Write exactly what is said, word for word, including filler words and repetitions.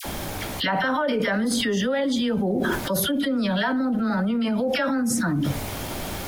La parole est à Monsieur Joël Giraud, pour soutenir l'amendement numéro quarante-cinq.